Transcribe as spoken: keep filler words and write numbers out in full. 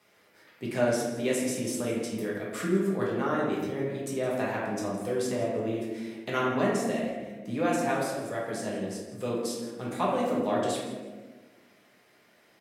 because the S E C is slated to either approve or deny the Ethereum E T F. That happens on Thursday, I believe. And on Wednesday, the U S House of Representatives votes on probably the largest